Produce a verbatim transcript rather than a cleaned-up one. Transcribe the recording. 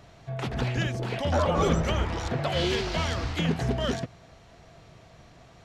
His goal gun and fire in spurt.